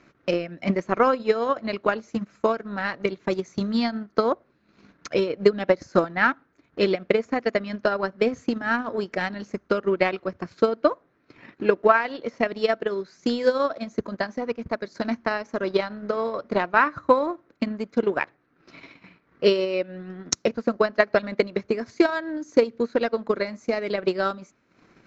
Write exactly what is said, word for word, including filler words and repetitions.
eh, en desarrollo, en el cual se informa del fallecimiento eh, de una persona en la empresa de tratamiento de aguas décimas ubicada en el sector rural Cuesta Soto, lo cual se habría producido en circunstancias de que esta persona estaba desarrollando trabajo en dicho lugar. Eh, esto se encuentra actualmente en investigación. Se dispuso la concurrencia de la Brigada Homicida